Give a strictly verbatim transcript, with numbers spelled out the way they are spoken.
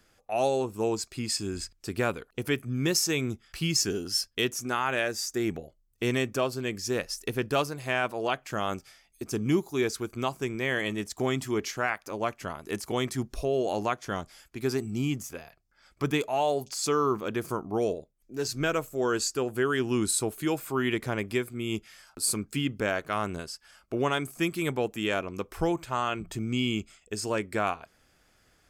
all of those pieces together. If it's missing pieces, it's not as stable and it doesn't exist. If it doesn't have electrons, it's a nucleus with nothing there, and it's going to attract electrons. It's going to pull electrons because it needs that. But they all serve a different role. This metaphor is still very loose, so feel free to kind of give me some feedback on this. But when I'm thinking about the atom, the proton to me is like God.